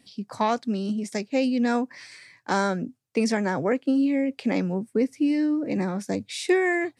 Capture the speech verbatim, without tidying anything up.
He called me. He's like, hey, you know, um, things are not working here. Can I move with you? And I was like, sure.